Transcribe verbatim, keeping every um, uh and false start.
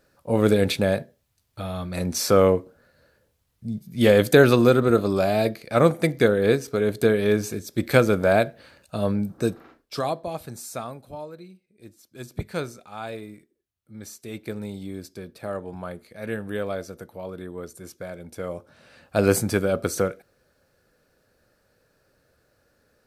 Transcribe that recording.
over the internet. Um, and so, yeah, if there's a little bit of a lag, I don't think there is, but if there is, it's because of that. Um, the drop off in sound quality, it's it's because I mistakenly used a terrible mic. I didn't realize that the quality was this bad until I listened to the episode.